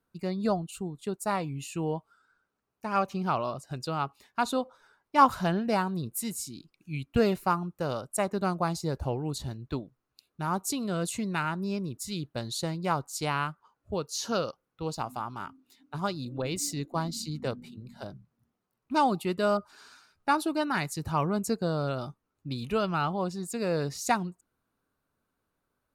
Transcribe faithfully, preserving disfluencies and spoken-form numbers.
一个用处就在于说，大家要听好了，很重要。他说要衡量你自己与对方的在这段关系的投入程度，然后进而去拿捏你自己本身要加或撤多少砝码，然后以维持关系的平衡。那我觉得当初跟奶子讨论这个理论嘛，或者是这个像